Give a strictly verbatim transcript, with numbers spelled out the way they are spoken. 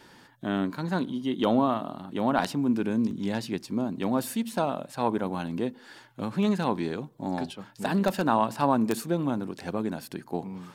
음, 항상 이게 영화, 영화를 아신 분들은 이해하시겠지만 영화 수입사 사업이라고 하는 게 어, 흥행 사업이에요. 어, 그렇죠. 싼 값에 나와 사왔는데 수백만으로 대박이 날 수도 있고 음.